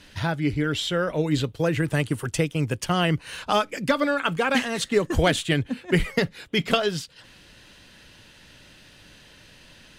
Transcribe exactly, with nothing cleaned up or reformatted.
Have you here, sir. Always a pleasure. Thank you for taking the time. Uh, Governor, I've got to ask you a question because